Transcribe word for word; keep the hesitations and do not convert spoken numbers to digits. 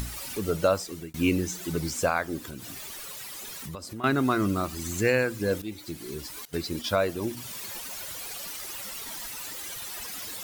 oder das oder jenes über dich sagen könnten. Was meiner Meinung nach sehr, sehr wichtig ist, welche Entscheidung,